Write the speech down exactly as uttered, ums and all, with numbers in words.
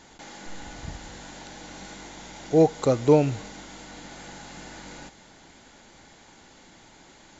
окко дом